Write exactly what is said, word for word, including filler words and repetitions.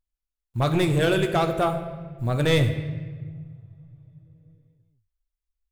ಮಗನಿಗೆ ಹೇಳಲಿಕ್ಕಾಗತ್ತಾ? ಮಗನೇ,